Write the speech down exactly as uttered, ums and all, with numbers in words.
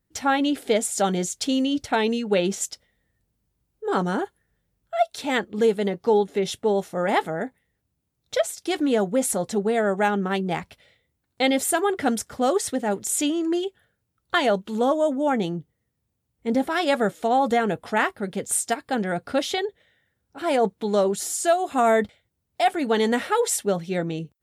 tiny fists on his teeny tiny waist. "Mama, I can't live in a goldfish bowl forever. Just give me a whistle to wear around my neck, and if someone comes close without seeing me, I'll blow a warning. And if I ever fall down a crack or get stuck under a cushion, I'll blow so hard everyone in the house will hear me."